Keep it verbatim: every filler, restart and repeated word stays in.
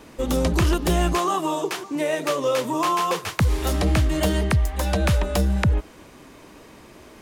Кружит мне голову, мне голову.